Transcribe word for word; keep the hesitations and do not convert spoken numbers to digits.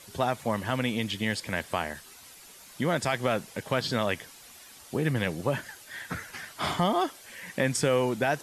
platform, how many engineers can I fire? You want to talk about a question that like, wait a minute, what? Huh? And so that's